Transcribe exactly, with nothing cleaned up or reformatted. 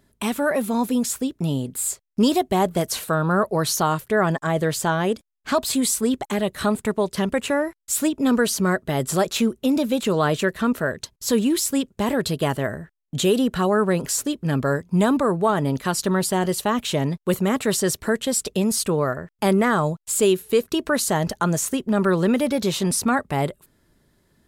ever-evolving sleep needs. Need a bed that's firmer or softer on either side? Helps you sleep at a comfortable temperature? Sleep Number Smart Beds let you individualize your comfort, so you sleep better together. J D Power ranks Sleep Number number one in customer satisfaction with mattresses purchased in-store. And now, save fifty percent on the Sleep Number Limited Edition Smart Bed